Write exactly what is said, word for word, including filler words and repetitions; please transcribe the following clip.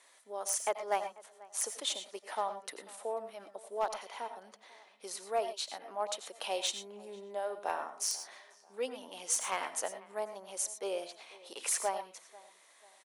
was at length sufficiently calm to inform him of what had happened, his rage and mortification knew no bounds. Wringing his hands and rending his beard, he exclaimed,